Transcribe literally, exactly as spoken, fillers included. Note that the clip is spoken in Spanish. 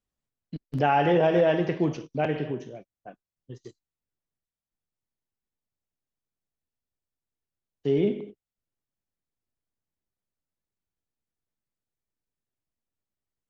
Dale, dale, dale, te escucho. Dale, te escucho. Dale, dale. Sí, sí,